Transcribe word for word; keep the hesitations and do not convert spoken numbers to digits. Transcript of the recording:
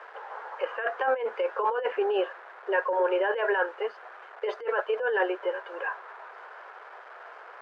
Exactamente cómo definir la comunidad de hablantes es debatido en la literatura.